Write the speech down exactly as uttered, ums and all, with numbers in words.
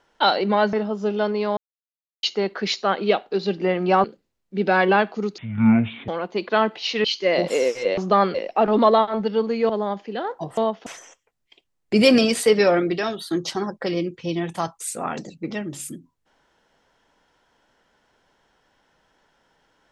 A- Malzemeleri hazırlanıyor. İşte kıştan yap özür dilerim yaz biberler kurutuluyor. Sonra tekrar pişirip işte e, Of. yazdan e, aromalandırılıyor falan filan. Of. O Bir de neyi seviyorum biliyor musun? Çanakkale'nin peynir tatlısı vardır bilir misin?